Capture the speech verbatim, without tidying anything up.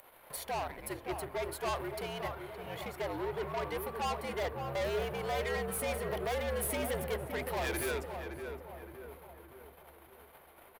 start. It's a it's a great start routine, and you know, she's got a little bit more difficulty that maybe later in the season, but later in the season's getting pretty close. Yeah, it is. Yeah, it is.